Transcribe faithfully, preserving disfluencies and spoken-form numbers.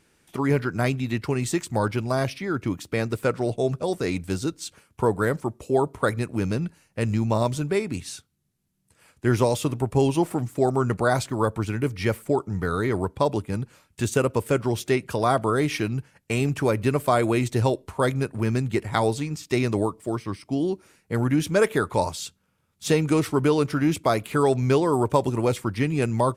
three hundred ninety to twenty-six margin last year to expand the federal home health aid visits program for poor pregnant women and new moms and babies. There's also the proposal from former Nebraska Representative Jeff Fortenberry, a Republican, to set up a federal-state collaboration aimed to identify ways to help pregnant women get housing, stay in the workforce or school, and reduce Medicare costs. Same goes for a bill introduced by Carol Miller, a Republican of West Virginia, and Mark